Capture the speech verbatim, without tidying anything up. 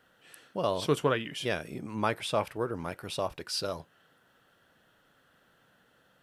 Well, so it's what I use. Yeah, Microsoft Word or Microsoft Excel.